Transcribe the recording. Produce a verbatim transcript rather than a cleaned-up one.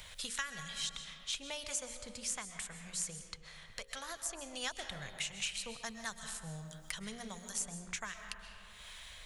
He vanished. She made as if to descend from her seat, but glancing in the other direction, she saw another form coming along the same track.